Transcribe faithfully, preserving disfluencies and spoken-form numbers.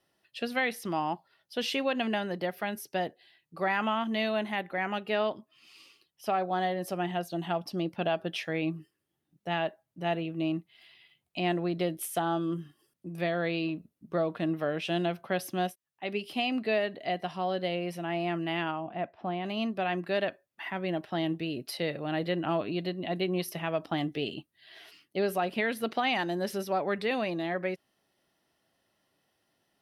She was very small, so she wouldn't have known the difference, but grandma knew and had grandma guilt. So I wanted, and so my husband helped me put up a tree that that evening. And we did some very broken version of Christmas. I became good at the holidays, and I am now at planning, but I'm good at having a plan B too. And I didn't, oh, you didn't, I didn't used to have a plan B. It was like, here's the plan, and this is what we're doing. And everybody,